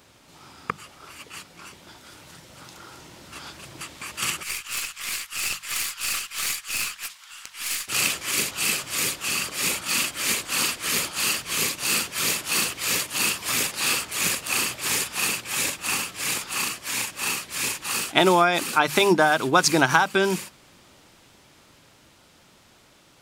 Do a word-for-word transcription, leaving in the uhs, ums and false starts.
Anyway, I think that what's gonna happen